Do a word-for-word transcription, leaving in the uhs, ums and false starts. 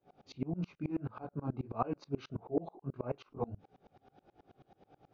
Bei Beziehungsspielen hat man die Wahl zwischen Hoch- und Weitsprung.